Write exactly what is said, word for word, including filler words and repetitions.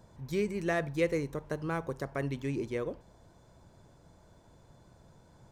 jeeɗiɗi laabi jeetati tottat ma ko capanɗe joyyi e jeegom